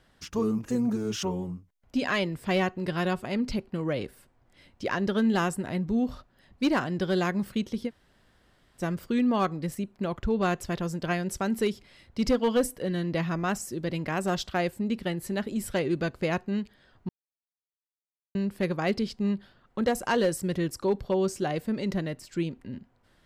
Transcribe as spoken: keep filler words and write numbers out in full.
strömt in Geschon. Die einen feierten gerade auf einem Techno-Rave. Die anderen lasen ein Buch, wieder andere lagen friedlich. Am frühen Morgen des siebten Oktober zweitausenddreiundzwanzig die TerroristInnen der Hamas über den Gazastreifen die Grenze nach Israel überquerten, vergewaltigten und das alles mittels GoPros live im Internet streamten.